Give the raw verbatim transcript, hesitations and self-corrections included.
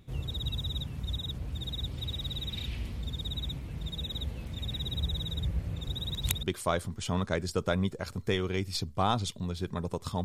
Big Five van persoonlijkheid is dat daar niet echt een theoretische basis onder zit, maar dat dat gewoon